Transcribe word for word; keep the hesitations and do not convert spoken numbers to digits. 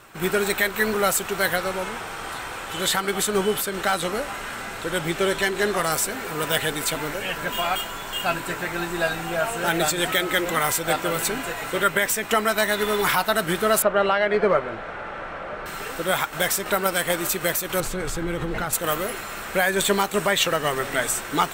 ভিতরে যে ক্যানক্যানগুলো আছে একটু দেখা দাও বাবু। যেটা সামনে পিছনে হুবহুব সেম কাজ হবে। তো এটা ভিতরে ক্যানক্যান করা আছে, আমরা দেখাই দিচ্ছি আপনাদের। আর নিচে যে ক্যানক্যান করা আছে দেখতে পাচ্ছেন। তো এটা ব্যাক সাইডটা আমরা দেখা দেবো এবং হাতাটা ভিতরে আছে, আপনারা লাগাই নিতে পারবেন। তো এটা ব্যাক সাইডটা আমরা দেখাই দিচ্ছি। ব্যাক সাইডটা সেম এরকম কাজ করা হবে। প্রাইস হচ্ছে মাত্র বাইশশো টাকা হবে প্রাইস মাত্র।